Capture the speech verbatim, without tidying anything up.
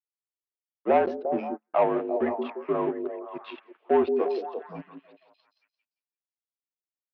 Last is our French flow, which forced us to